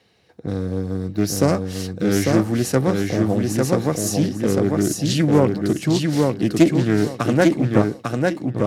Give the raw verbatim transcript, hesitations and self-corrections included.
Euh, de ça, euh, de euh, ça, je voulais savoir, euh, je voulais savoir si, euh, savoir si G-World Tokyo était une arnaque ou pas, arnaque ou pas.